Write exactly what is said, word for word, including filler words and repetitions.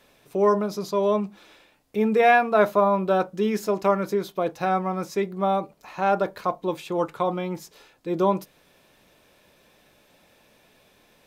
performance and so on. In the end, I found that these alternatives by Tamron and Sigma had a couple of shortcomings. They don't